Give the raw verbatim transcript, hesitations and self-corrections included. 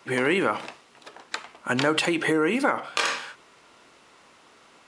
Here either. And no tape here either.